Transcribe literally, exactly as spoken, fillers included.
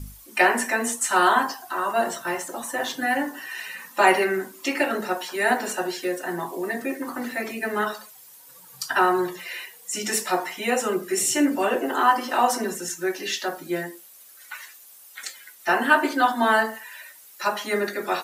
ganz, ganz zart, aber es reißt auch sehr schnell. Bei dem dickeren Papier, das habe ich hier jetzt einmal ohne Blütenkonfetti gemacht, ähm, sieht das Papier so ein bisschen wolkenartig aus und es ist wirklich stabil. Dann habe ich nochmal Papier mitgebracht,